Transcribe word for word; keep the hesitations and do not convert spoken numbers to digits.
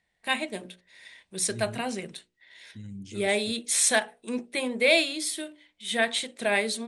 carregando, você está Uhum. trazendo. Hum, E justo. aí, sa- entender isso já te traz um